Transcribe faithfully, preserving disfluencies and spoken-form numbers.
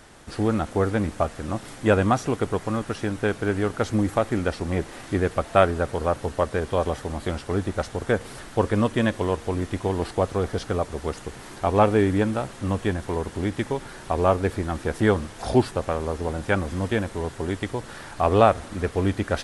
suben, acuerden y pacten, ¿no? Y además lo que propone el presidente Pérez de Orca es muy fácil de asumir y de pactar y de acordar por parte de todas las formaciones políticas. ¿Por qué? Porque no tiene color político los cuatro ejes que él ha propuesto. Hablar de vivienda no tiene color político, hablar de financiación justa para los valencianos no tiene color político, hablar de políticas